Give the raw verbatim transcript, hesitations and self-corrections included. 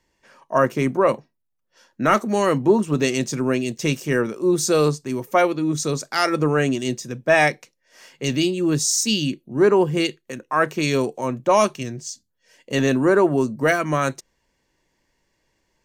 R K Bro. Nakamura and Boogs would then enter the ring and take care of the Usos. They would fight with the Usos out of the ring and into the back. And then you would see Riddle hit an R K O on Dawkins. And then Riddle would grab Montez.